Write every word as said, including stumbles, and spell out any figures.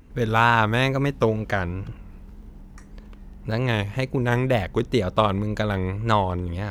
เวลาแม่งก็ไม่ตรงกันนั่นไงให้กูนั่งแดกก๋วยเตี๋ยวตอนมึงกำลังนอนอย่างเงี้ย